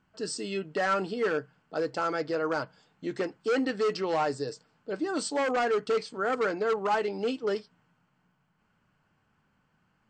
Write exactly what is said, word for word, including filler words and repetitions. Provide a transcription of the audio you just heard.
to see you down here by the time I get around. You can individualize this. But if you have a slow writer who takes forever and they're writing neatly,